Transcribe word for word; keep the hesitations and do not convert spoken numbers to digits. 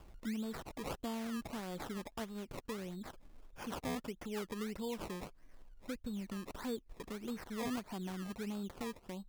in the most despairing terror she had ever experienced, she started toward the lead horses, hoping against hope that at least one of her men had remained faithful.